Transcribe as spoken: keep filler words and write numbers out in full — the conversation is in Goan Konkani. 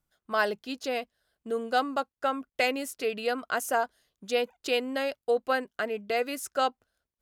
मालकीचें नुंगंबक्कम टेनिस स्टेडियम आसा जें चेन्नई ओपन आनी डेव्हिस कप